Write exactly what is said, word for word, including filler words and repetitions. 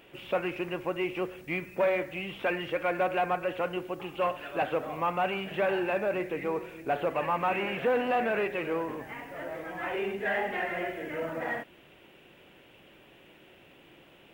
Salution de Fodécho, du poète, du salut, de la mandation du Fotuso, la sope ma Marie, je l'aimerai toujours, la sope ma Marie, je l'aimerai toujours.